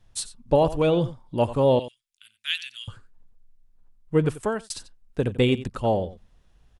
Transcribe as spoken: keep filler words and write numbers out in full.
Bothwell, Lochaul, and Badenoch were the first that obeyed the call.